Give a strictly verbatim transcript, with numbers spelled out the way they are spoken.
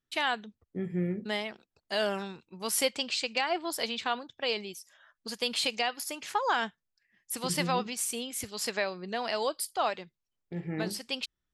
chateado, Uhum. né? Ahn, você tem que chegar e você, a gente fala muito pra eles, você tem que chegar e você tem que falar. Se você vai Uhum. ouvir sim, se você vai ouvir não, é outra história. Mas Uhum. você tem que